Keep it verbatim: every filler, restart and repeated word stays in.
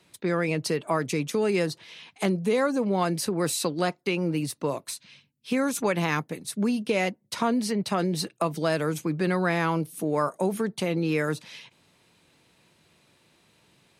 experience at R J Julia's, and they're the ones who are selecting these books. Here's what happens. We get tons and tons of letters. We've been around for over ten years.